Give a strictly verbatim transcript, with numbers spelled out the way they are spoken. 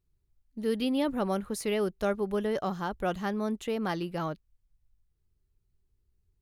দুদিনীয়া ভ্ৰমণসূচীৰে উত্তৰ পূৱলৈ অহা প্ৰধানমন্ত্ৰীয়ে মালিগাঁৱত